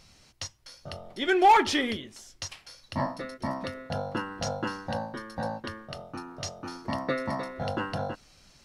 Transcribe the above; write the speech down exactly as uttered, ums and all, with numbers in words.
Even more cheese!